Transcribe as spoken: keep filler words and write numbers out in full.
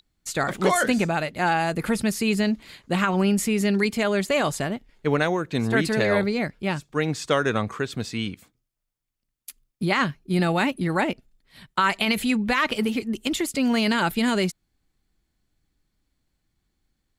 start. Let's think about it. Uh, the Christmas season, the Halloween season, retailers, they all set it. Yeah, when I worked in Starts retail, every year. Yeah. Spring started on Christmas Eve. Yeah, you know what? You're right. Uh, and if you back, interestingly enough, you know how they